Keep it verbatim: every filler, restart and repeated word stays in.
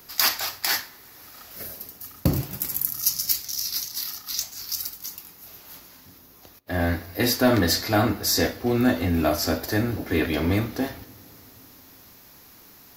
Esta mezcla se pone en la sartén previamente.